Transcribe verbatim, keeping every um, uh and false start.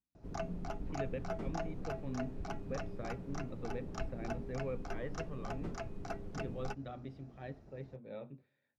viele Webanbieter von Webseiten, also Webdesigner, sehr hohe Preise verlangen. Wir wollten da ein bisschen Preisbrecher werden